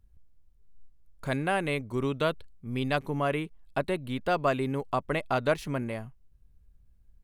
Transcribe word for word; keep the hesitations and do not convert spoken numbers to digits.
ਖੰਨਾ ਨੇ ਗੁਰੂ ਦੱਤ, ਮੀਨਾ ਕੁਮਾਰੀ ਅਤੇ ਗੀਤਾ ਬਾਲੀ ਨੂੰ ਆਪਣੇ ਆਦਰਸ਼ ਮੰਨਿਆ।